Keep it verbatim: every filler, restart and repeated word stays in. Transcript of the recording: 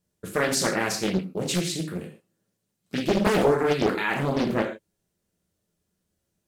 Your friends start asking, what's your secret? Begin by ordering your at-home impression